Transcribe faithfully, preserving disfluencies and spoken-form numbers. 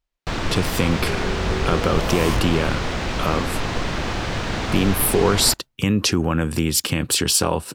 to think about the idea of being forced into one of these camps yourself